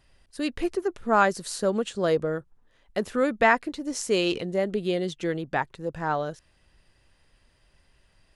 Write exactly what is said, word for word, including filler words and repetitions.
So he picked up the prize of so much labor and threw it back into the sea, and then began his journey back to the palace.